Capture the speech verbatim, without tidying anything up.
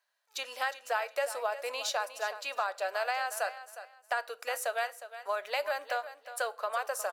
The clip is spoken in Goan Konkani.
जिल्ह्यांत जायत्या सुवातींनी शास्त्रांची वाचनालयां आसात. तातूंतले सगळ्यांत व्हडले ग्रंथ चौखमांत आसा.